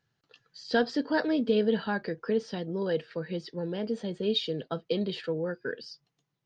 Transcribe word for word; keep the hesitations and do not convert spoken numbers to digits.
Subsequently, David Harker criticized Lloyd for his romanticization of industrial workers.